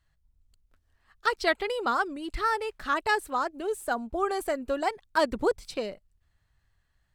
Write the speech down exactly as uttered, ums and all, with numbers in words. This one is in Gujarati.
આ ચટણીમાં મીઠા અને ખાટા સ્વાદનું સંપૂર્ણ સંતુલન અદ્ભુત છે.